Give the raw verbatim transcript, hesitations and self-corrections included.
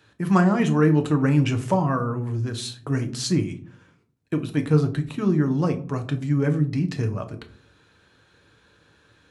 If my eyes were able to range afar over this great sea, it was because a peculiar light brought to view every detail of it.